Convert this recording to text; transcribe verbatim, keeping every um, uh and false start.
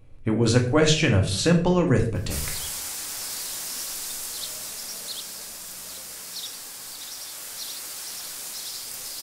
It was a question of simple arithmetic.